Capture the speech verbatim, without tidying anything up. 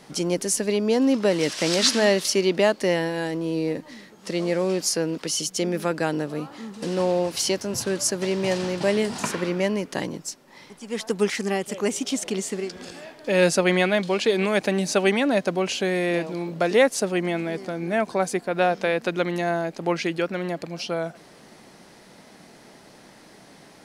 День – это современный балет. Конечно, все ребята, они тренируются по системе Вагановой, но все танцуют современный балет, современный танец. А тебе что больше нравится, классический или современный? Э, современный больше, ну это не современный, это больше ну, балет современный, это неоклассика, да, это, это для меня, это больше идет на меня, потому что